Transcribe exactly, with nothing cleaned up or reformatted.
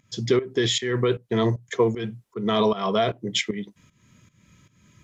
to do it this year, but, you know, COVID would not allow that, which we